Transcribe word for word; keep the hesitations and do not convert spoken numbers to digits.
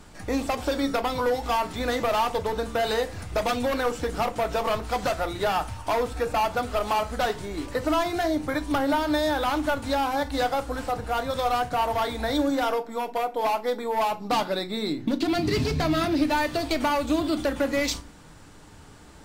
इन सबसे भी दबंग लोगों का जी नहीं भरा तो दो दिन पहले दबंगों ने उसके घर पर जबरन कब्जा कर लिया और उसके साथ जमकर मारपिटाई की। इतना ही नहीं, पीड़ित महिला ने ऐलान कर दिया है कि अगर पुलिस अधिकारियों द्वारा कार्रवाई नहीं हुई आरोपियों पर तो आगे भी वो आत्मदाह करेगी। मुख्यमंत्री की तमाम हिदायतों के बावजूद उत्तर प्रदेश